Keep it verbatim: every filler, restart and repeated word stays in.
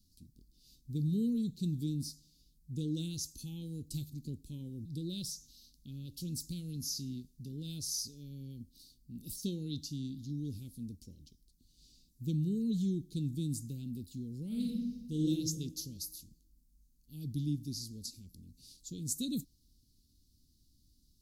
people. The more you convince, the less power, technical power, the less uh, transparency, the less uh, authority you will have in the project. The more you convince them that you are right, the less they trust you. I believe this is what's happening. So instead of